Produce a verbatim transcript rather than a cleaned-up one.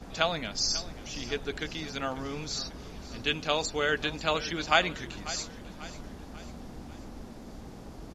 telling us. She hid the cookies in our rooms and didn't tell us where, didn't tell us she was hiding cookies.